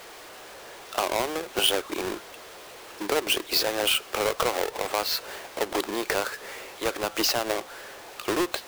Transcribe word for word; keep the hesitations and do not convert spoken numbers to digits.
A on rzekł im: Dobrze Izajasz prorokował o was, obłudnikach, jak napisano: lud